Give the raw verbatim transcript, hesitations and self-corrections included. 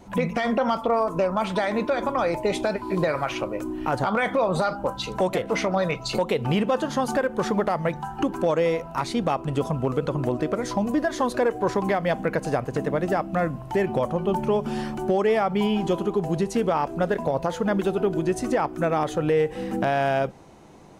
ঠিক টাইমটা মাত্র দেড় মাস যায়নি তো এখনো, এই তেইশ তারিখ দেড় মাস হবে। আমরা একটু অবজার্ভ করছি, একটু সময় নিচ্ছি। ওকে, নির্বাচন সংস্কারের প্রসঙ্গটা আমরা একটু পরে আসি, বা আপনি যখন বলবেন তখন বলতেই পারেন। সংবিধান সংস্কারের প্রসঙ্গে আমি আপনার কাছে জানতে চাইতে পারি যে আপনাদের গঠনতন্ত্র পরে আমি যতটুকু বুঝেছি বা আপনাদের কথা শুনে আমি যতটুকু বুঝেছি যে আপনারা আসলে